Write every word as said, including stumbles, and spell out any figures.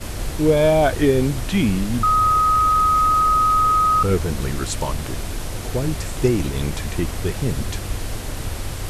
Where indeed? Fervently responded, quite failing to take the hint.